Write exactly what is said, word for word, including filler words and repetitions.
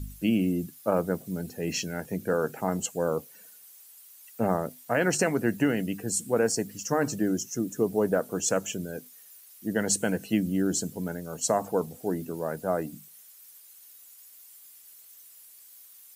speed of implementation. And I think there are times where uh, I understand what they're doing, because what S A P is trying to do is to, to avoid that perception that you're going to spend a few years implementing our software before you derive value.